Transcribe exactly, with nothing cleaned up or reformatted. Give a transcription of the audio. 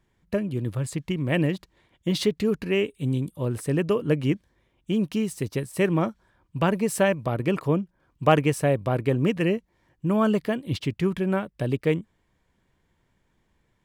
ᱢᱤᱫᱴᱟᱝ university managed institute ᱨᱮ ᱤᱧᱤᱧ ᱚᱞ ᱥᱮᱞᱮᱫᱚᱜ ᱞᱟᱹᱜᱤᱫ, ᱤᱧ ᱠᱤ ᱥᱮᱪᱮᱫ ᱥᱮᱨᱢᱟ ᱵᱟᱨᱜᱮᱥᱟᱭ ᱵᱟᱨᱜᱮᱞ ᱠᱷᱚᱱ ᱵᱟᱨᱜᱮᱥᱟᱭ ᱵᱟᱨᱜᱮᱞ ᱢᱤᱫ ᱨᱮ ᱱᱚᱣᱟ ᱞᱮᱠᱟᱱ ᱤᱱᱥᱴᱤᱴᱤᱭᱩᱴ ᱨᱮᱱᱟᱜ ᱛᱟᱞᱤᱠᱟᱧ